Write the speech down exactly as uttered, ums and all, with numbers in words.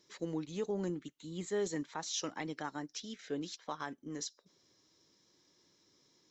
Formulierungen wie diese sind fast schon eine Garantie für nicht vorhandenes Problem.